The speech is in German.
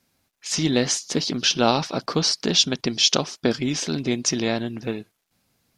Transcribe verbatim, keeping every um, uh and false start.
Sie lässt sich im Schlaf akustisch mit dem Stoff berieseln, den sie lernen will.